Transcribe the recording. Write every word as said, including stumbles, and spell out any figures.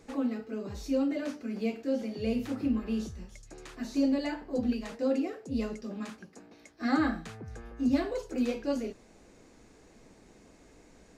con la aprobación de los proyectos de ley fujimoristas, haciéndola obligatoria y automática. Ah, y ambos proyectos de